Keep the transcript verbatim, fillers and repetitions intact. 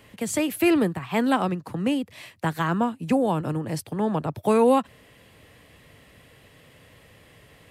kan se filmen, der handler om en komet, der rammer jorden, og nogle astronomer, der prøver